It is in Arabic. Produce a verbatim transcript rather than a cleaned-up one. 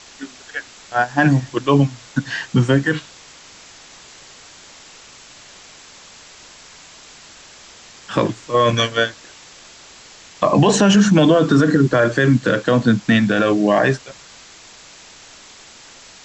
هنهم كلهم نذاكر. خلصانة بقى. بص هشوف موضوع التذاكر بتاع الفيلم بتاع اكاونتنت اتنين ده لو عايز.